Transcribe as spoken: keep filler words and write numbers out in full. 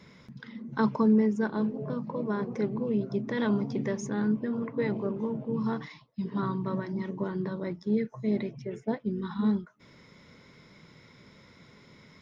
Akomeza avuga ko bateguye igitaramo kidasanzwe mu rwego rwo guha impamba Abanyarwanda bagiye kwerekeza i mahanga